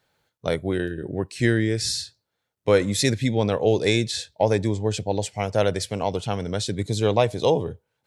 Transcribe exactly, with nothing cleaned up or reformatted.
Like we're we're curious. But you see the people in their old age, all they do is worship Allah subhanahu wa ta'ala. They spend all their time in the masjid because their life is over.